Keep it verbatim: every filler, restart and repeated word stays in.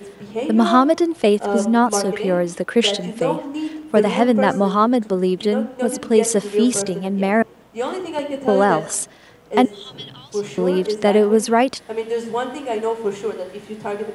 The Mohammedan faith was not so pure as the Christian faith, for the heaven that Muhammad believed in was a place of feasting and marriage and else. And Muhammad also believed that it was right. I mean, there's one thing I know for sure, that if you target